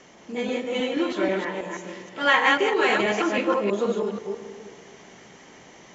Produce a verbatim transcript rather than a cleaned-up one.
And it, it looks very nice. But like, I think like there are some people who also do